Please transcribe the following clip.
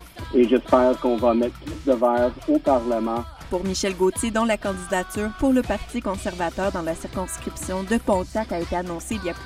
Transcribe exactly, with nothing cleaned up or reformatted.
Et j'espère qu'on va mettre plus de Verts au Parlement. Pour Michel Gauthier, dont la candidature pour le Parti conservateur dans la circonscription de Pontiac a été annoncée il y a